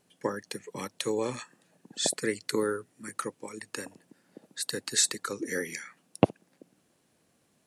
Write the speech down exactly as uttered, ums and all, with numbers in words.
Part of Ottawa-Streator Micropolitan Statistical Area.